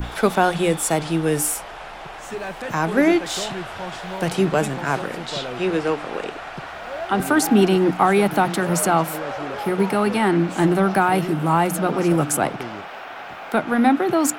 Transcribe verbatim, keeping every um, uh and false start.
profile, he had said he was average, but he wasn't average. He was overweight. On first meeting, Aria thought to herself, here we go again, another guy who lies about what he looks like. But remember those